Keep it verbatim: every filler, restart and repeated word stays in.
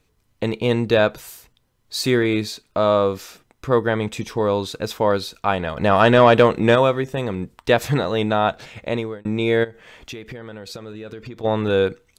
an in-depth series of programming tutorials as far as I know. Now, I know I don't know everything. I'm definitely not anywhere near Jay Pearman or some of the other people on the